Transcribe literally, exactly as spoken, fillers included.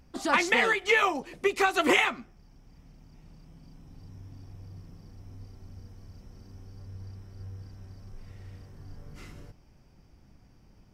I married you because of him!